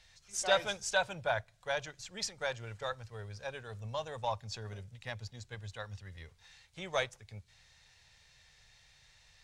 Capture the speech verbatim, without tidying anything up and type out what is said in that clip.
Stefan, Stefan Beck, graduate, recent graduate of Dartmouth, where he was editor of the mother of all conservative campus newspapers, Dartmouth Review. He writes the con